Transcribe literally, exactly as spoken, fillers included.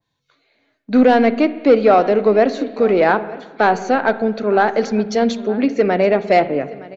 Durant aquest període el govern sud-coreà passa a controlar els mitjans públics de manera fèrria.